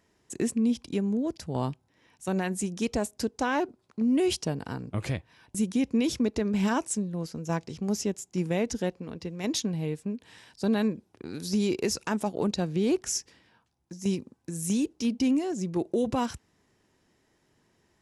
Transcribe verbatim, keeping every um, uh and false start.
Es ist nicht ihr Motor, sondern sie geht das total nüchtern an. Okay. Sie geht nicht mit dem Herzen los und sagt, ich muss jetzt die Welt retten und den Menschen helfen, sondern sie ist einfach unterwegs, sie sieht die Dinge, sie beobachtet